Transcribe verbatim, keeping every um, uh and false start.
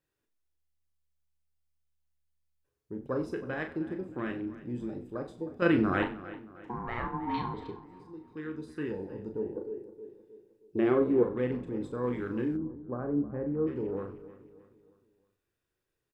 Replace it back into the frame using a flexible putty knife to easily clear the seal of the door. Now you are ready to install your new sliding patio door